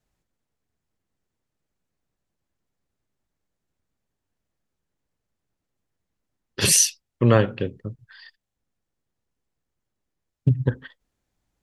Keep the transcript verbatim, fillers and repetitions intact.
Bu ne hakikaten?